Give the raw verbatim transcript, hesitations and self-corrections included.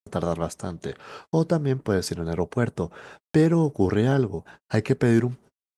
tardar bastante. O también puedes ir a un aeropuerto. Pero ocurre algo, hay que pedir un